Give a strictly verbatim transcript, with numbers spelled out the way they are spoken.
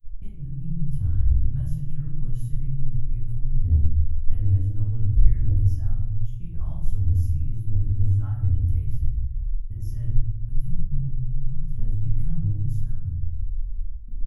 In the meantime, the messenger was sitting with the beautiful maiden, and as no one appeared with the salad, she also was seized with a desire to taste it, and said, "I don't know what has become of the salad."